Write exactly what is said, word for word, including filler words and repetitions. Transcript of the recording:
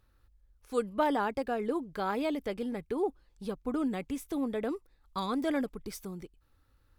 Football ఆటగాళ్ళు గాయాలు తగిలినట్టు ఎప్పుడూ నటిస్తూ ఉండడం ఆందోళన పుట్టిస్తోంది.